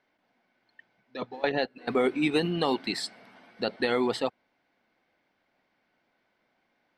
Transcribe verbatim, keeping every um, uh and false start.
The boy had never even noticed that there was a